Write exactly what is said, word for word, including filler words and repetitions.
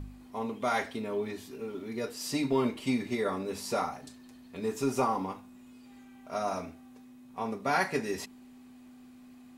on the back, you know, we, uh, we got the C one Q here on this side, and it's a Zama. Um, on the back of this,